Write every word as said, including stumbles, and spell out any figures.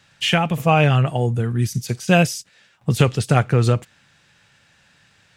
Shopify on all their recent success. Let's hope the stock goes up.